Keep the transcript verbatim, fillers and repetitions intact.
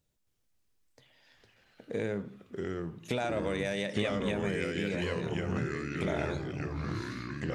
Eh, Eh, claro, porque ya, ya, ya, ya, ya claro, me ya, ya, diría, ya, ya me, ya, claro. ya me